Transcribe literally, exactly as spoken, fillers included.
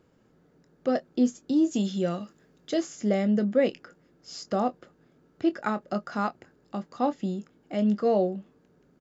But it's easy here. Just slam the brake, stop, pick up a cup of coffee and go.